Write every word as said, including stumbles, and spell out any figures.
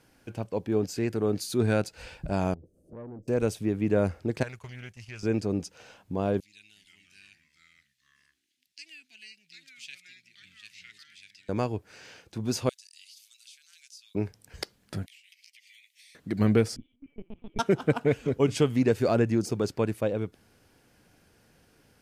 habt, ob ihr uns seht oder uns zuhört. Äh, wir freuen uns sehr, dass wir wieder eine kleine Community hier sind und mal wieder eine Dinge überlegen, die uns beschäftigen, die uns beschäftigen. Ja, Maro, du bist heute echt wunderschön angezogen. Danke. Gib mein Bestes. Und schon wieder für alle, die uns so bei Spotify, Apple